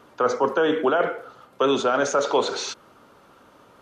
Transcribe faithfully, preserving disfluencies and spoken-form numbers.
transporte vehicular, pues sucedan estas cosas.